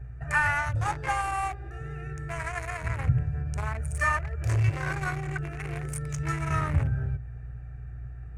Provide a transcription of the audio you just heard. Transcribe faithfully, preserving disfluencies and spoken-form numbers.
I'm a lonely man. My solitude is true.